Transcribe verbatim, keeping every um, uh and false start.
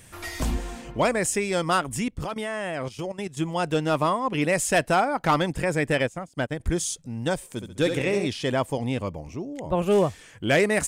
Oui, mais c'est un mardi, première journée du mois de novembre. Il est sept heures, quand même très intéressant ce matin, plus neuf degrés. Sheila Fournier, bonjour. Bonjour. La M R